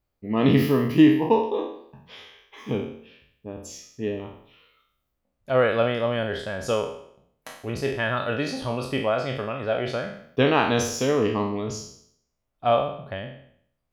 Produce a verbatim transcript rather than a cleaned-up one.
money from people. That's, yeah. All right, let me let me understand. So when you say panhandle, are these just homeless people asking for money? Is that what you're saying? They're not necessarily homeless. Oh, okay.